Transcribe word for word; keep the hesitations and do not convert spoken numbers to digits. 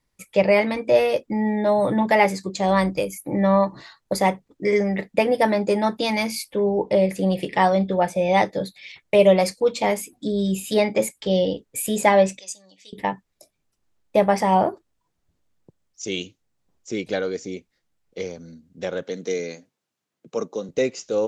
que realmente no, nunca las has escuchado antes, no, o sea, l- técnicamente no tienes tú el significado en tu base de datos, pero la escuchas y sientes que sí sabes qué significa. ¿Te ha pasado? Sí, sí, claro que sí. Em, de repente, por contexto